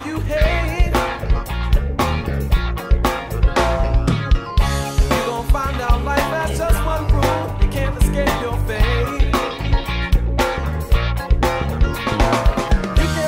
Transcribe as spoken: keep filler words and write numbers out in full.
You hate, you're gonna find out life has just one rule. You can't escape your fate.